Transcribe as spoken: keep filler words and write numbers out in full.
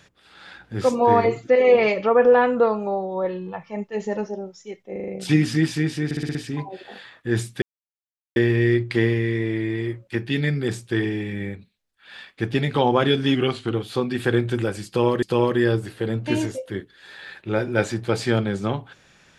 Como Este, este Robert Landon o el agente cero cero siete. sí, sí, sí, sí, sí, sí, sí. Este, eh, que, que tienen este, que tienen como varios libros, pero son diferentes las histori- historias, diferentes Sí, sí. este, la- las situaciones, ¿no?